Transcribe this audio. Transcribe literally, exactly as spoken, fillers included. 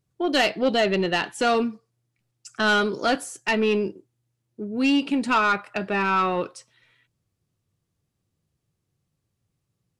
we'll dive we'll dive into that. So um, let's. I mean, we can talk about